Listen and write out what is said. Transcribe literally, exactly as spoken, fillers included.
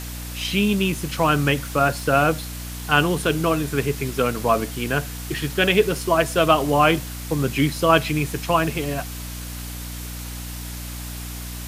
she needs to try and make first serves and also not into the hitting zone of Rybakina. If she's going to hit the slice serve out wide from the juice side, she needs to try and hit it